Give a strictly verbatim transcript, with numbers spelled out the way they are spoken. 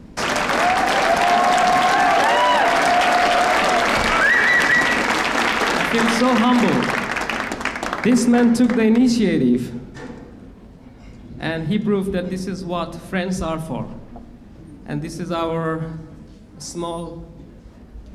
I feel so humble. This man took the initiative, and he proved that this is what friends are for. And this is our small